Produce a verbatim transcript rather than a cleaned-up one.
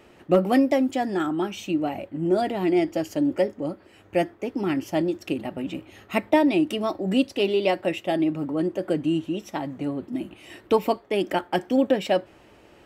भगवंतांच्या नामाशिवाय न राहण्याचा संकल्प प्रत्येक माणसानेच केला पाहिजे. हट्टाने किंवा उगीच केलेल्या कष्टाने भगवंत कधीही साध्य होत नाही. तो फक्त एका अतूट अशा